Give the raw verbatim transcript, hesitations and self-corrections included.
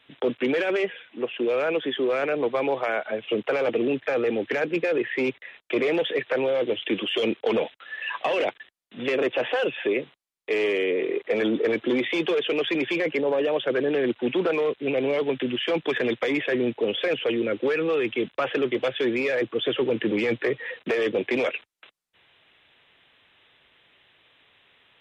por primera vez los ciudadanos y ciudadanas nos vamos a, a enfrentar a la pregunta democrática de si queremos esta nueva Constitución o no. Ahora, de rechazarse eh, en, el, en el plebiscito, eso no significa que no vayamos a tener en el futuro no, una nueva Constitución, pues en el país hay un consenso, hay un acuerdo de que pase lo que pase hoy día, el proceso constituyente debe continuar.